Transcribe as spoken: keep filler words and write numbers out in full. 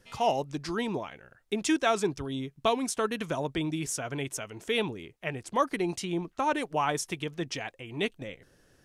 called the Dreamliner. In two thousand three, Boeing started developing the seven eighty-seven family, and its marketing team thought it wise to give the jet a nickname.